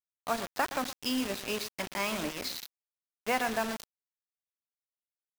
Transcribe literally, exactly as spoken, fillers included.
As de takomst ivich is en einlik is, wêrom dan